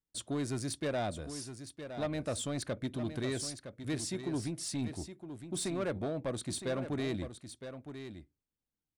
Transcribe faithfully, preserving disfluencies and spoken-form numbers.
As coisas esperadas. Lamentações capítulo três, versículo vinte e cinco. O Senhor é bom para os que esperam por Ele.